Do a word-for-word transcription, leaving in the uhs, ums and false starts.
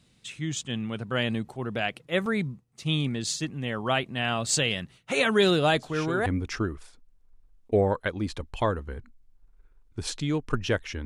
Houston with a brand new quarterback. Every team is sitting there right now saying, hey, I really like where we're at. Show him the truth, or at least a part of it. The Steel projection